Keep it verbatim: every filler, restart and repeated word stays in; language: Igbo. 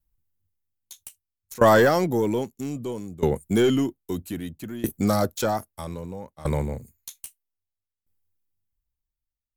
Triangle ndụ ndụ n'elu okirikiri na-acha anụnụ anụnụ.